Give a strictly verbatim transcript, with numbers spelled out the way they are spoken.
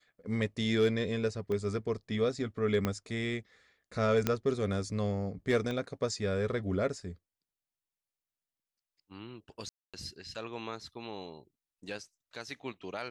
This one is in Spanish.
metido en, en las apuestas deportivas y el problema es que cada vez las personas no pierden la capacidad de regularse. Mm, o sea, es, es algo más como, ya es casi cultural,